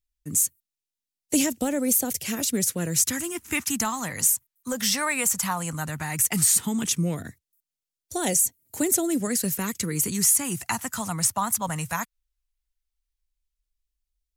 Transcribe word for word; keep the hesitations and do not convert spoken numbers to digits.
They have buttery soft cashmere sweaters starting at fifty dollars, luxurious Italian leather bags, and so much more. Plus, Quince only works with factories that use safe, ethical, and responsible manufacturing.